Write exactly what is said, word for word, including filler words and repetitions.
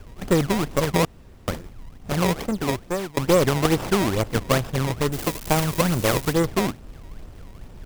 So deep or what? And they simply throw the dead into the sea after flashing the thirty-six pound cannonball for their feet.